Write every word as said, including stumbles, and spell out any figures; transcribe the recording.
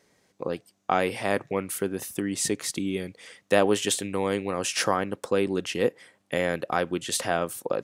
Like, I had one for the three sixty, and that was just annoying when I was trying to play legit, and I would just have uh,